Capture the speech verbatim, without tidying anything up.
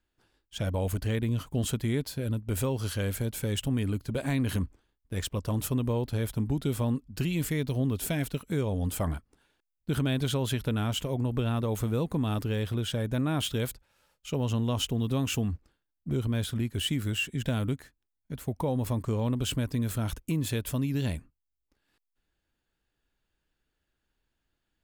Zij hebben overtredingen geconstateerd en het bevel gegeven het feest onmiddellijk te beëindigen. De exploitant van de boot heeft een boete van drieënveertighonderdvijftig euro ontvangen. De gemeente zal zich daarnaast ook nog beraden over welke maatregelen zij daarnaast treft, zoals een last onder dwangsom. Burgemeester Lieke Sievers is duidelijk: het voorkomen van coronabesmettingen vraagt inzet van iedereen.